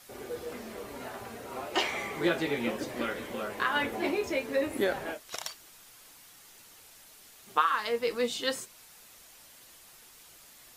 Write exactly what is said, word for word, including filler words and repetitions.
We gotta take it again. It's blurry. It's blurry. Alex, can you take this? Yeah. Five. It was just